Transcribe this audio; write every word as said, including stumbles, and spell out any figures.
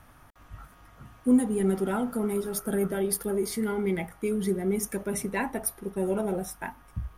Una via natural que uneix els territoris tradicionalment actius i de més capacitat exportadora de l'Estat.